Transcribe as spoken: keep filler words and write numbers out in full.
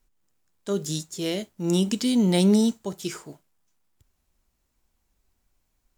To dítě nikdy není potichu.